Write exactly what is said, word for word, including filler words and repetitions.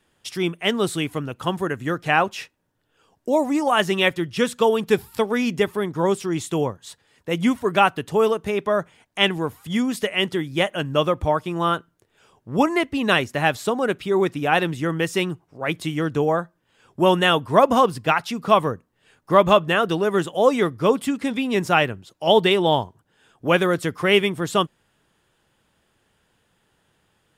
stream endlessly from the comfort of your couch? Or realizing after just going to three different grocery stores that you forgot the toilet paper and refused to enter yet another parking lot? Wouldn't it be nice to have someone appear with the items you're missing right to your door? Well, now Grubhub's got you covered. Grubhub now delivers all your go-to convenience items all day long. Whether it's a craving for some